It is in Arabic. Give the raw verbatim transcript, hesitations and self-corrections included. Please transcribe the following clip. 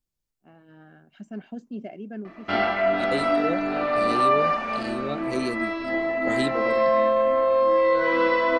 آه حسن حسني تقريبا، وفي فيلم ايوه ايوه ايوه هي دي رهيبه برضه.